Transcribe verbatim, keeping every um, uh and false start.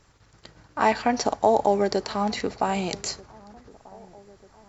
I hunted all over the town to find it.